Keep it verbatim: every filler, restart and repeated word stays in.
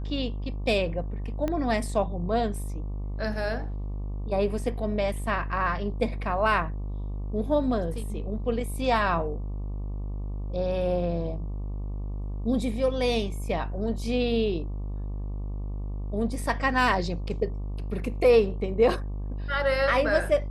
que que pega, porque como não é só romance Aham. e aí você começa a intercalar um romance, Sim. um policial, eh, um de violência, um de um de sacanagem, porque porque tem, entendeu? Aí Caramba! você